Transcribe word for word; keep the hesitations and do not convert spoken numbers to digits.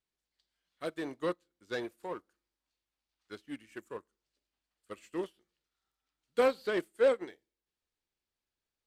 hat denn Gott sein Volk, das jüdische Volk, verstoßen? Das sei ferne.